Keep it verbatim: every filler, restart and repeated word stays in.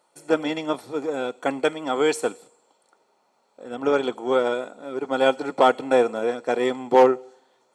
the meaning of uh, condemning ourselves. നമ്മൾ പറയില്ല ഒരു മലയാളത്തിൽ ഒരു പാട്ടുണ്ടായിരുന്നു, കരയുമ്പോൾ